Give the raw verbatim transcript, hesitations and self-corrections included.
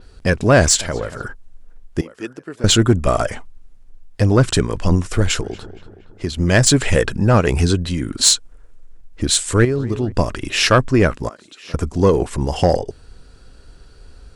At last, however, they bid the professor goodbye, and left him upon the threshold, his massive head nodding his adieus, his frail little body sharply outlined by the glow from the hall.